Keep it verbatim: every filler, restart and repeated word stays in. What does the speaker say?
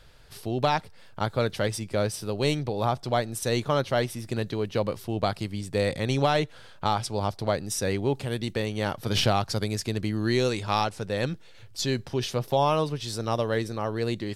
fullback. Uh, Connor Tracy goes to the wing, but we'll have to wait and see. Connor Tracy's going to do a job at fullback if he's there anyway, uh, so we'll have to wait and see. Will Kennedy being out for the Sharks, I think it's going to be really hard for them to push for finals, which is another reason I really do